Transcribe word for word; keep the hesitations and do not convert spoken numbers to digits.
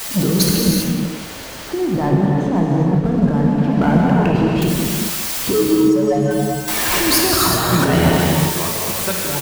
दोस्तों दादी की सालगिरह पर गाने की बात हो रही थी कि उसे लगा उसे खराब गया।